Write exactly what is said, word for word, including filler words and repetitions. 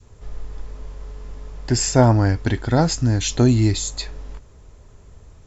ты самое прекрасное что есть